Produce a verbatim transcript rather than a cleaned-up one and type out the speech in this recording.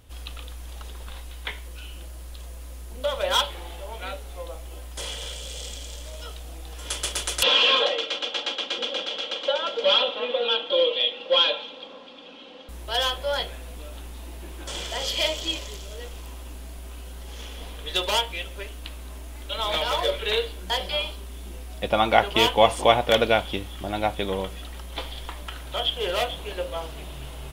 Dov'è? Quatro balatone, quatro. Balatone? Achei aqui. Me deu barqueiro, foi? Não, não, não. Não. Preso. Achei. Ele tá na H Q, corre, corre atrás da H Q. Vai na H Q, Golf. Acho que, acho que ele é barqueiro.